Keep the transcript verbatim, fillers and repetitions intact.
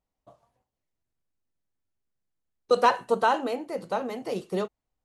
Total, totalmente, totalmente. Y creo